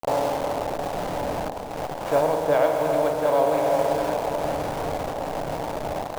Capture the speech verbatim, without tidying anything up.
شهر التعبد والتراويح،